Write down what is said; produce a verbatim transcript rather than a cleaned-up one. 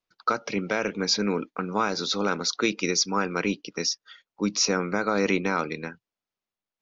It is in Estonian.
Katrin Pärgna sõnul on vaesus olemas kõikides maailma riikides, kuid see on väga erinäoline.